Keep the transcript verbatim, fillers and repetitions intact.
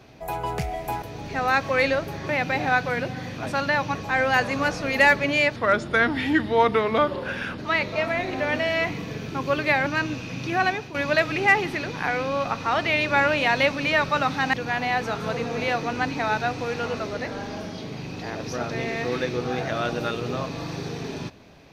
সেৱা কৰিলো ইয়াৰ পৰা সেৱা কৰিলো আচলতে অকণ আৰু আজি মই চুৰিদাৰ পিন্ধি ফাৰ্ষ্ট টাইম হিব দলত মই একেবাৰে ভিতৰলৈ নগ'লোগৈ আৰু ইমান কি হ'ল আমি ফুৰিবলৈ বুলিহে আহিছিলোঁ আৰু অহাও দেৰি বাৰু ইয়ালৈ বুলিয়ে অকল অহা নাই সেইটো কাৰণে জন্মদিন বুলি অকণমান সেৱা এটাও কৰি ল'লোঁ লগতে তাৰপিছতে সেৱা জনালোঁ ন